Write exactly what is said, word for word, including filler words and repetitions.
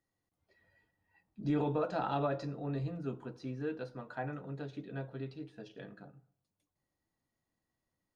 Die Roboter arbeiten ohnehin so präzise, dass man keinen Unterschied in der Qualität feststellen kann.